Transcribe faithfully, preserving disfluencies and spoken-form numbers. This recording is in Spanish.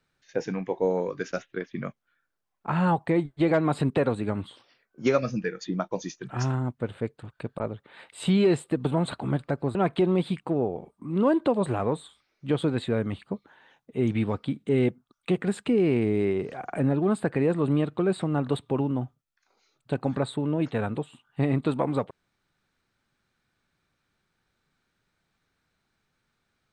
se hacen un poco desastres si no. Ah, ok, llegan más enteros, digamos. Llegan más enteros y más consistentes. Ah, perfecto, qué padre. Sí, este, pues vamos a comer tacos. Bueno, aquí en México, no en todos lados, yo soy de Ciudad de México eh, y vivo aquí. Eh, ¿qué crees que ah, en algunas taquerías los miércoles son al dos por uno? O sea, compras uno y te dan dos. Entonces vamos a